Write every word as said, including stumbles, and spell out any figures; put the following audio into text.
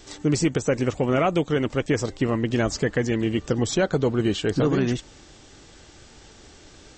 Заместитель председателя Верховной Рады Украины, профессор Киево-Могилянской академии Виктор Мусяка. Добрый вечер, Виктор. Добрый вечер.